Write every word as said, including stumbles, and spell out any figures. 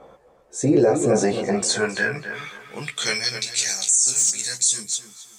Sie lassen sich entzünden und können die Kerze wieder zum